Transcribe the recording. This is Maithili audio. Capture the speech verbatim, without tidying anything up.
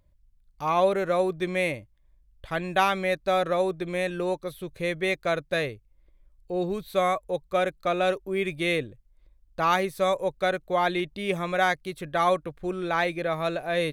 आओर रउदमे, ठण्डामे तऽ रउदमे लोक सुखेबे करतै, ओहुसँ ओकर कलर उड़ि गेल, ताहिसँ ओकर क्वालिटी हमरा किछु डाउटफुल लागि रहल अछि।